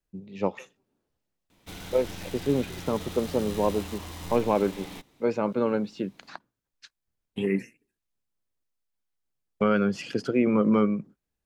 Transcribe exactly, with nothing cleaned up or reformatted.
Genre, ouais, c'est quelque chose, mais je crois que c'était un peu comme ça, mais je me rappelle plus. Ouais, je me rappelle plus. Ouais, c'est un peu dans le même style. Et- Ouais, non, mais Secret Story, moi, moi,